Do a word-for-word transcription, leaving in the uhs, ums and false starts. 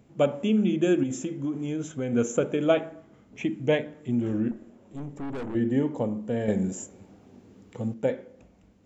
But team leader received good news when the satellite chipped back into, into the radio contents, contact.